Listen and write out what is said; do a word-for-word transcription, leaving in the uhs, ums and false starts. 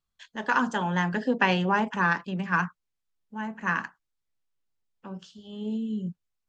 แล้วก็ออกจากโรงแรมก็คือไปไหว้พระดีไหมคะไหว้พระโอเค